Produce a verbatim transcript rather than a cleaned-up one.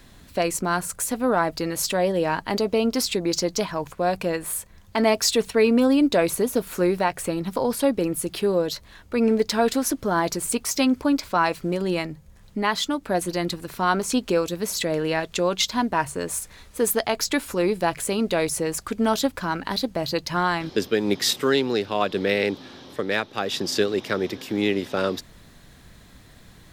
Face masks have arrived in Australia and are being distributed to health workers. An extra three million doses of flu vaccine have also been secured, bringing the total supply to sixteen point five million. National President of the Pharmacy Guild of Australia, George Tambassis, says the extra flu vaccine doses could not have come at a better time. There's been an extremely high demand from our patients, certainly coming to community farms.